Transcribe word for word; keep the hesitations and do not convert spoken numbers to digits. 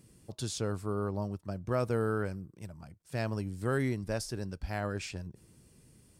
Altar server along with my brother and, you know, my family, very invested in the parish. And